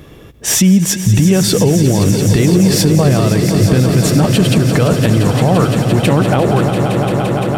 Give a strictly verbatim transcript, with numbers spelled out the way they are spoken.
Seed's D S O one Daily Synbiotic benefits not just your gut and your heart, which aren't outward